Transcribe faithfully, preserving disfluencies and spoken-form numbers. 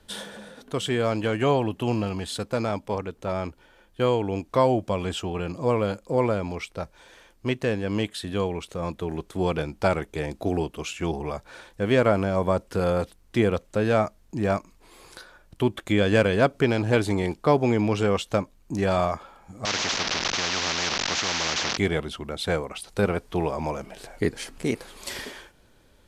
tosiaan jo joulutunnelmissa. Tänään pohditaan joulun kaupallisuuden ole, olemusta. Miten ja miksi joulusta on tullut vuoden tärkein kulutusjuhla. Ja vieraine ovat tiedottaja ja tutkija Jere Jäppinen Helsingin kaupunginmuseosta ja arkistotutkija Juha Nilkko Suomalaisen kirjallisuuden seurasta. Tervetuloa molemmille. Kiitos. Kiitos.